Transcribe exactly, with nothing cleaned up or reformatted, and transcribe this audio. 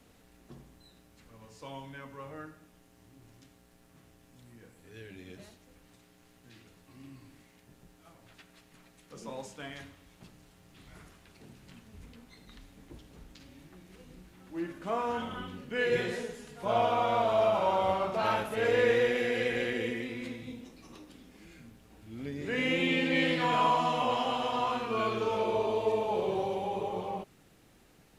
Have a song now, Brother Hearn? Yeah. There it is. Let's all stand. We've come this far by faith, leaning on the Lord.